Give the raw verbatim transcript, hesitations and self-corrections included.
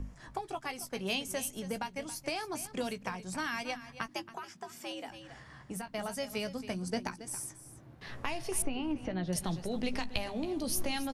Vão trocar experiências e debater os temas prioritários na área até quarta-feira. Isabela Azevedo tem os detalhes. A eficiência na gestão pública é um dos temas